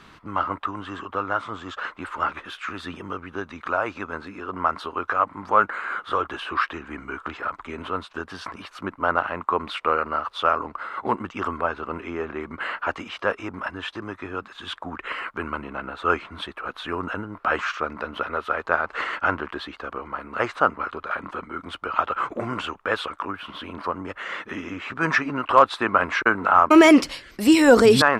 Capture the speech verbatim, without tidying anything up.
Machen tun Sie es oder lassen Sie es. Die Frage ist für Sie immer wieder die gleiche. Wenn Sie Ihren Mann zurückhaben wollen, sollte es so still wie möglich abgehen, sonst wird es nichts mit meiner Einkommenssteuernachzahlung und mit Ihrem weiteren Eheleben. Hatte ich da eben eine Stimme gehört, es ist gut, wenn man in einer solchen Situation einen Beistand an seiner Seite hat. Handelt es sich dabei um einen Rechtsanwalt oder einen Vermögensberater, umso besser. Grüßen Sie ihn von mir. Ich wünsche Ihnen trotzdem einen schönen Abend. Moment, wie höre ich? Nein,